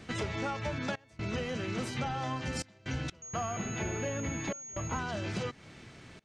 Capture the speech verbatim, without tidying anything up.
It's a compliment, meaning a smile.